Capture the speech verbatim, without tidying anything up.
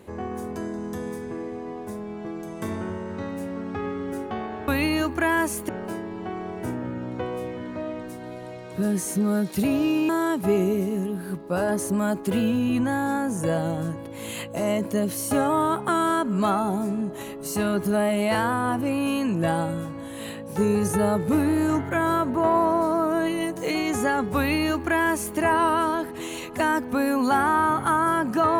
Посмотри наверх, посмотри назад. Это все обман, все твоя вина. Ты забыл про боль, ты забыл про страх, как пылал огонь.